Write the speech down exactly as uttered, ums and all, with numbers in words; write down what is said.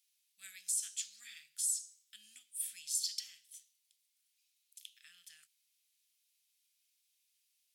wearing such rags and not freeze to death? Alda.